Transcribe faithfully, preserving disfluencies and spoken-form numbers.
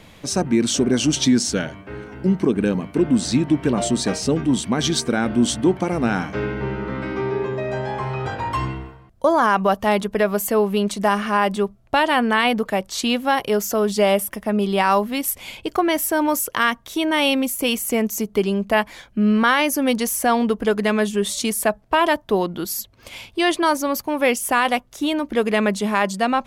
Saber sobre a Justiça, um programa produzido pela Associação dos Magistrados do Paraná. Olá, boa tarde para você, ouvinte da Rádio Paraná Educativa. Eu sou Jéssica Camille Alves e começamos aqui na M seiscentos e trinta mais uma edição do programa Justiça para Todos. E hoje nós vamos conversar aqui no programa de rádio da